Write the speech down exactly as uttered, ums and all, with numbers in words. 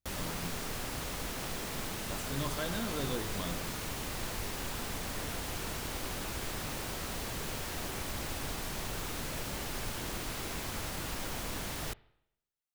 Hast du noch eine oder soll ich mal?